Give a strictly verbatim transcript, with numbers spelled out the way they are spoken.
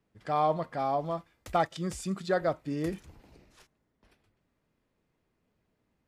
Calma, calma. Taquinho cinco de H P.